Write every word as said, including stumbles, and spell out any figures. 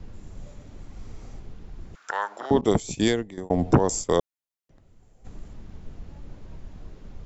погода в сергиевом посаде